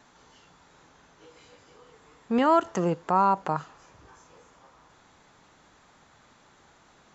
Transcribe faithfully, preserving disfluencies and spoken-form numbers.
мертвый папа